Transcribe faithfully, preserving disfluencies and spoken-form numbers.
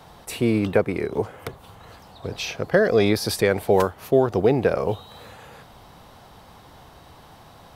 T W, which apparently used to stand for for the window.